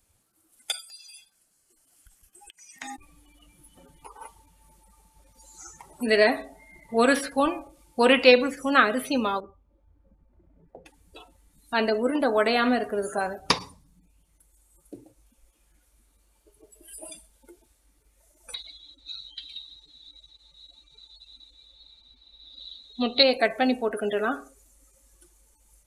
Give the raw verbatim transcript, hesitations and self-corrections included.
இதில் ஒரு ஸ்பூன் ஒரு டேபிள் ஸ்பூன் அரிசி மாவு, அந்த உருண்டை உடையாமல் இருக்கிறதுக்காக. முட்டையை கட் பண்ணி போட்டுக்கின்றலாம்.